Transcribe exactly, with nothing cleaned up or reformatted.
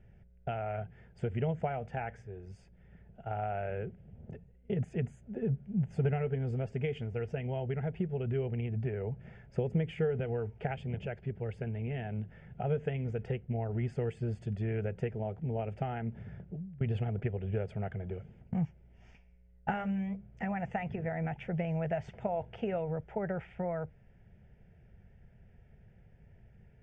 Uh, so if you don't file taxes, uh, it's it's it, so they're not opening those investigations. They're saying, well, we don't have people to do what we need to do, so let's make sure that we're cashing the checks people are sending in. Other things that take more resources to do, that take a lot, a lot of time, we just don't have the people to do that, so we're not going to do it. Mm. Um, I want to thank you very much for being with us, Paul Keel, reporter for